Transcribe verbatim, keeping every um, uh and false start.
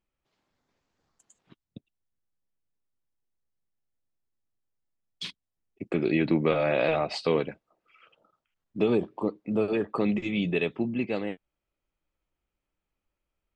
Ripeto, YouTube è è la storia. Dover, co- dover condividere pubblicamente